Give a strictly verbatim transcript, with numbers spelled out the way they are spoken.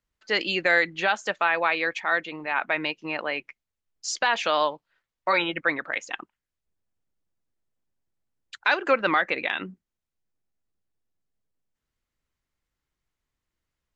to either justify why you're charging that by making it like special, or you need to bring your price down. I would go to the market again.